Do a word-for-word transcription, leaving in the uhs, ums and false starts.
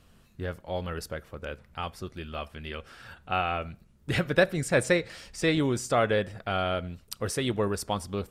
You have all my respect for that. Absolutely love vinyl. Um, but that being said, say say you started, um, or say you were responsible